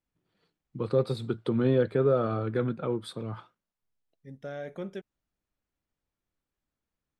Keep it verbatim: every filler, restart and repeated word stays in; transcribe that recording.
بطاطس بالتومية كده جامد قوي بصراحة. انت كنت